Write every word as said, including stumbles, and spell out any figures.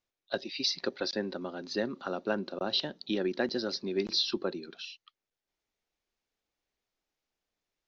Edifici que presenta magatzem a la planta baixa i habitatges als nivells superiors.